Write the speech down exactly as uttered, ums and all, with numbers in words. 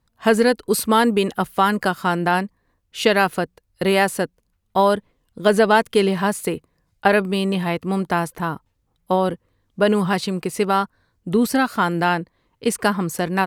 حضرت عثمان بن عفان کا خاندان شرافت، ریاست اور غزوات کے لحاظ سے عرب میں نہایت ممتاز تھا اور بنو ہاشم کے سوا دوسرا خاندان اس کا ہمسر نہ